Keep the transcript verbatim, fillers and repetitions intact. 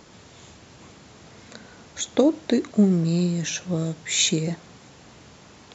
что ты умеешь вообще